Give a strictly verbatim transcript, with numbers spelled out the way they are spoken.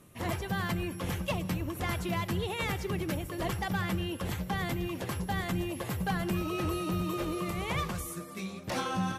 जवानी कहती हूँ साची आती है आज मुझे में सुलगता पानी पानी पानी पानी